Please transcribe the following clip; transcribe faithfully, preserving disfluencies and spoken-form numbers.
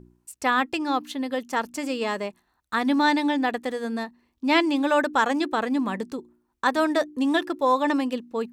starting ഓപ്ഷനുകൾ ചർച്ച ചെയ്യാതെ അനുമാനങ്ങൾ നടത്തരുതെന്ന് ഞാൻ നിങ്ങളോട് പറഞ്ഞു പറഞ്ഞു മടുത്തു; അതോണ്ട് നിങ്ങൾക്ക് പോകണമെങ്കിൽ പൊയ്